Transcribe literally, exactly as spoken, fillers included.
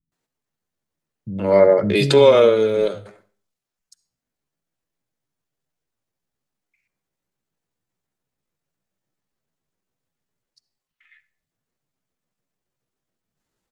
Mais Voilà. Et sinon, toi, euh, euh,